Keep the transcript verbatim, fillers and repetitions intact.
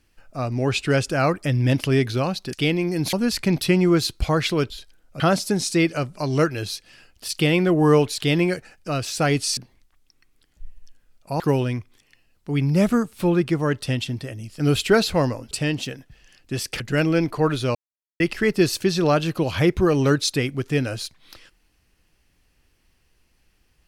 uh, more stressed out and mentally exhausted. Scanning and all this continuous partial, it's a constant state of alertness, scanning the world, scanning uh, sites, all scrolling, but we never fully give our attention to anything. And those stress hormones, tension, this adrenaline, cortisol, they create this physiological hyper-alert state within us.